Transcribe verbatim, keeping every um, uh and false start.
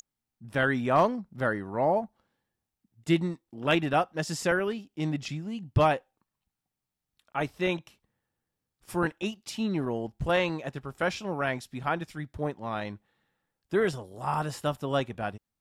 very young, very raw, didn't light it up necessarily in the G League, but I think for an eighteen-year-old playing at the professional ranks behind the three-point line, there is a lot of stuff to like about him.